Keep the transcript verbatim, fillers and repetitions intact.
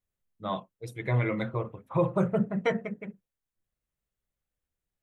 No, explícamelo mejor, por favor.